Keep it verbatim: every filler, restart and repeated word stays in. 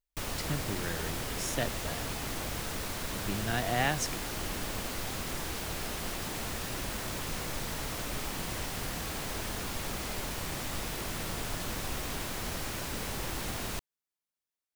temporary setback. Again, I ask,